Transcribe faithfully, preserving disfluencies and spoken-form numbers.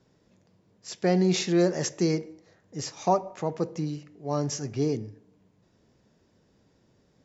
Spanish real estate is hot property once again